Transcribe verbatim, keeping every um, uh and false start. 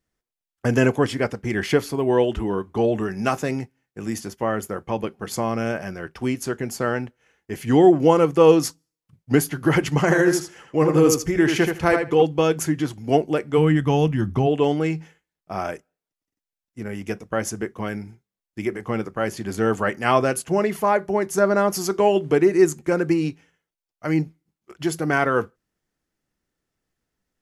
And then, of course, you got the Peter Schiffs of the world who are gold or nothing, at least as far as their public persona and their tweets are concerned. If you're one of those Mister Grudgemeyers, one, one of those, those Peter, Peter Schiff type gold bugs who just won't let go of your gold, you're gold only, uh, you know, you get the price of Bitcoin. You get Bitcoin at the price you deserve. Right now, that's twenty-five point seven ounces of gold, but it is going to be, I mean, just a matter of